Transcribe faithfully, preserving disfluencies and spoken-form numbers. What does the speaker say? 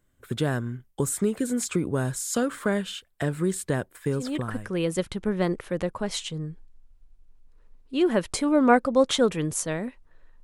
The Gem, or sneakers and streetwear so fresh, every step feels fly. Continued quickly as if to prevent further question. You have two remarkable children, sir.